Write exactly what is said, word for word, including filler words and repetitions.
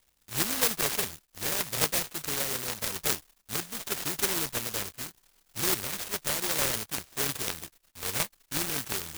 విలీనం కోసం ఎలా దరఖాస్తు చేయాలనే దానిపై నిర్దిష్ట సూచనలు పొందడానికి మీ రాష్ట్ర కార్యాలయానికి ఫోన్ చేయండి లేదా ఈమెయిల్ చేయండి.